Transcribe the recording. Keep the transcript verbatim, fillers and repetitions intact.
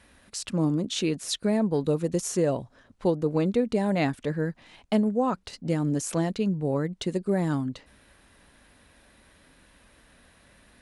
Next moment she had scrambled over the sill, pulled the window down after her, and walked down the slanting board to the ground.